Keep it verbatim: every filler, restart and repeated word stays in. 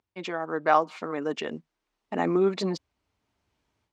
teenager, I rebelled from religion, and I moved in